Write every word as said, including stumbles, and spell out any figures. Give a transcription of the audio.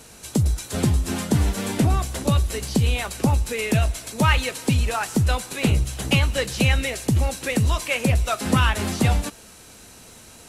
Pump up the jam, pump it up while your feet are stumping. And the jam is pumping. Look ahead, the crowd is jumping.